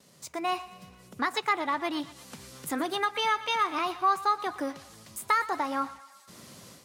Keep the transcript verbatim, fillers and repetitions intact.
聞くねマジカルラブリー紬のピュアピュア愛放送局スタートだよ。